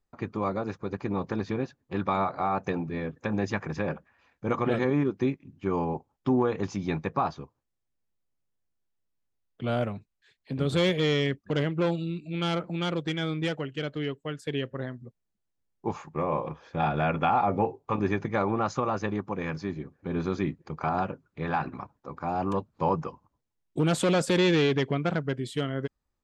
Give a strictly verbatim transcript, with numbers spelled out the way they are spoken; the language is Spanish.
que tú hagas después de que no te lesiones, él va a tener tendencia a crecer. Pero con el Claro, heavy duty yo tuve el siguiente paso. claro. Entonces, Entonces, eh, por ejemplo, un- una, una rutina de un día cualquiera tuyo, ¿cuál sería, por ejemplo? uf, bro, o sea, la verdad, hago, con decirte que hago una sola serie por ejercicio, pero eso sí, tocar el alma, tocarlo todo. Una sola serie de, de cuántas repeticiones,